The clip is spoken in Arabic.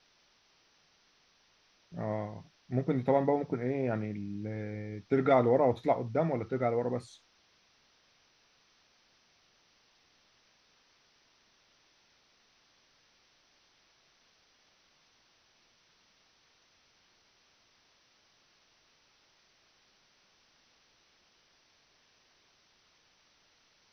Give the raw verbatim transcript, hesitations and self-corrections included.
اه ممكن طبعا بقى، ممكن ايه يعني ال- ترجع لورا وتطلع قدام، ولا ترجع لورا بس؟